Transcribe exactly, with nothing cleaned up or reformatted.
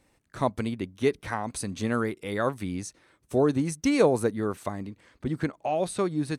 company to get comps and generate A R Vs for these deals that you're finding, but you can also use it